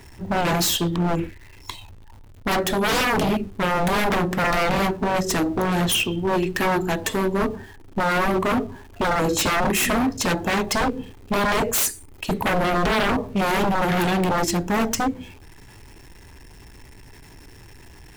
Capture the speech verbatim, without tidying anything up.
ya asubuhi. Watu wengi wa Uganda hupendelea kula chakula asubuhi kama katogo, muhogo iliyochemshwa, chapati, millets, kikondoo, yaani maharage na chapati,